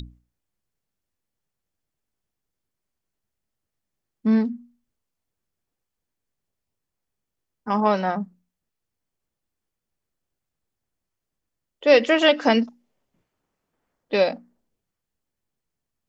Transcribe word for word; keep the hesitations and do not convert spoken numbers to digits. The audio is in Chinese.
嗯，然后呢？对，就是肯，对，